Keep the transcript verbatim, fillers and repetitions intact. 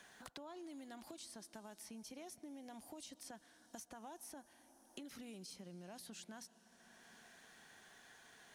актуальными, нам хочется оставаться интересными, нам хочется оставаться инфлюенсерами, раз уж нас